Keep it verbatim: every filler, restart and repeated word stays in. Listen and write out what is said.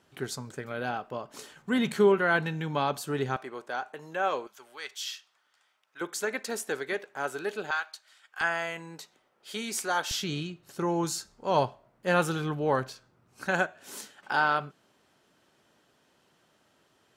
or something like that. But really cool, they're adding new mobs, really happy about that. And now the witch looks like a Testificate, has a little hat, and he slash she throws, oh, it has a little wart. um